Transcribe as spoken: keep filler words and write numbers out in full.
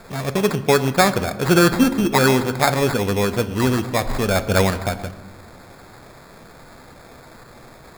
Now, I think it's important to talk about. So there are two key areas where capitalist overlords have really fucked shit up that I want to touch on.